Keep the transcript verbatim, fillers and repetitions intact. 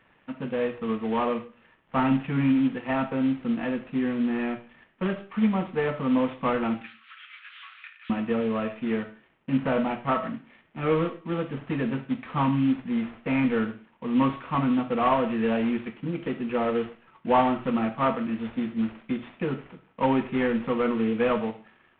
today, so there's a lot of fine-tuning that needs to happen, some edits here and there, but it's pretty much there for the most part on my daily life here inside my apartment. And I would really like to see that this becomes the standard or the most common methodology that I use to communicate to Jarvis while inside my apartment, is just using the speech because it's always here and so readily available.